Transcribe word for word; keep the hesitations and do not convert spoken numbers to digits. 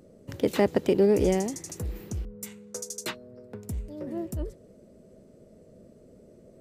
Kita petik dulu ya.